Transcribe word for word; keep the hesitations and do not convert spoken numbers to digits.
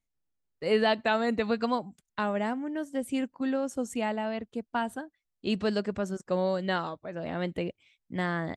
Exactamente, fue como, abrámonos de círculo social a ver qué pasa. Y pues lo que pasó es como, no, pues obviamente nada,